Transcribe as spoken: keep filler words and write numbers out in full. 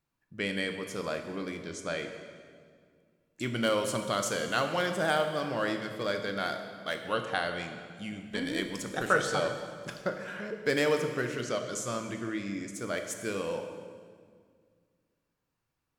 being able to like really just like, even though sometimes they're not wanting to have them or even feel like they're not like worth having, you've been able to push yourself, been able to push yourself to some degrees to like still